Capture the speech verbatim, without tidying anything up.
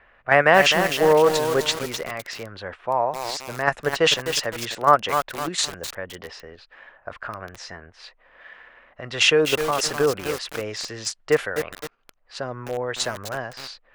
By imagining worlds in which these axioms are false, the mathematicians have used logic to loosen the prejudices of common sense, and to show the possibility of spaces differing, some more, some less,